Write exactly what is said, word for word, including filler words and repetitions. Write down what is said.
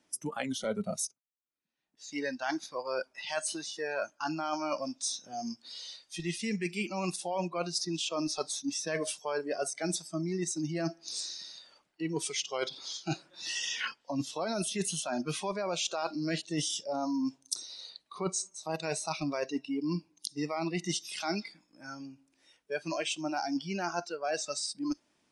dass du eingeschaltet hast. Vielen Dank für eure herzliche Annahme und ähm, für die vielen Begegnungen vor dem Gottesdienst schon. Es hat mich sehr gefreut. Wir als ganze Familie sind hier irgendwo verstreut und freuen uns, hier zu sein. Bevor wir aber starten, möchte ich ähm, kurz zwei, drei Sachen weitergeben. Wir waren richtig krank. Ähm, wer von euch schon mal eine Angina hatte, weiß, was, wie man